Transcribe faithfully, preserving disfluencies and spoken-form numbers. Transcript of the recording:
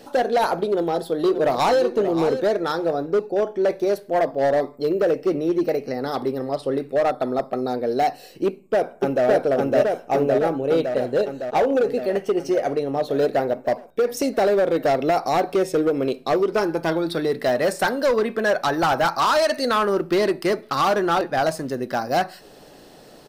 தரல அப்படிங்கிற மாதிரி சொல்லி ஒரு ஆயிரத்தி முந்நூறு பேர் நாங்க வந்து கோர்ட்ல கேஸ் போட போறோம், எங்களுக்கு நீதி கிடைக்கலனா அப்படிங்கிற மாதிரி சொல்லி போராட்டம்லாம் பண்ணாங்கல்ல. இப்ப அந்த வழக்குல வந்து அவங்க எல்லாம் முறையிட்டது அவங்களுக்கு கிடைச்சிருச்சு அப்படிங்கிற மாதிரி சொல்லியிருக்காங்க. பெப்சி தலைவர் இருக்காருல ஆர் கே செல்வமணி, அவர் தான் இந்த தகவல் சொல்லியிருக்காரு. சங்க உறுப்பினர் அல்லாத ஆயிரத்தி நானூறு பேருக்கு ஆறு நாள் வேலை செஞ்சதுக்காக